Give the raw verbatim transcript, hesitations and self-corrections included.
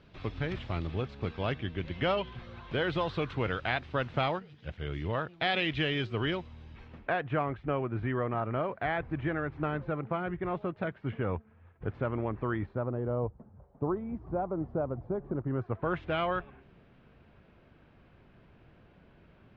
Facebook page. Find the Blitz. Click like. You're good to go. There's also Twitter, at Fred Fowler, F A O U R, at A J is the real, at Jon Snow with a zero, not an O, at Degenerates nine seven five. You can also text the show at seven one three, seven eight zero, three seven seven six. And if you missed the first hour,